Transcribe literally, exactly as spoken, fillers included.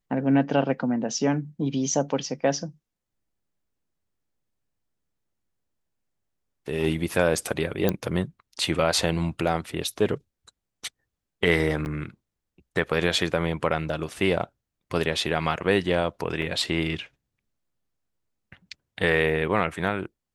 ¿Alguna otra recomendación? Ibiza, por si acaso. Eh, Ibiza estaría bien también. Si vas en un plan fiestero. Em, Te podrías ir también por Andalucía. Podrías ir a Marbella, podrías ir... eh, bueno, al final